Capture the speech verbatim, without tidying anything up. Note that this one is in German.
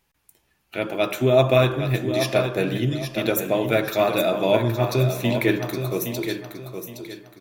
Reparaturarbeiten hätten die Stadt Berlin, die das Bauwerk gerade erworben hatte, viel Geld gekostet.